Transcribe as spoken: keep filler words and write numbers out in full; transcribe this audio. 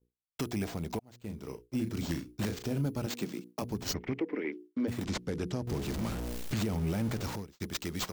Το τηλεφωνικό μας κέντρο λειτουργεί Δευτέρα με Παρασκευή από τις οκτώ το πρωί μέχρι τις πέντε το απόγευμα. Για online καταχώρηση επισκευής στο